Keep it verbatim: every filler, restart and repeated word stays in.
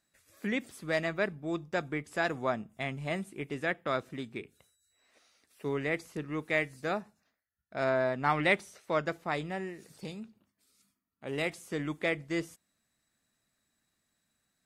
flips whenever both the bits are one, and hence it is a Toffoli gate. So let's look at the uh, now let's for the final thing uh, let's look at this